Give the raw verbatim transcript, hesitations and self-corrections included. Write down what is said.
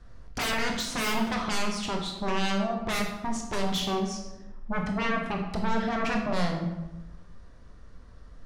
Carriage the house of long breakfast benches with room for three hundred men.